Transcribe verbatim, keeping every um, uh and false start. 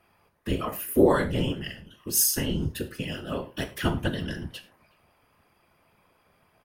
They are four gay men who sing to piano accompaniment.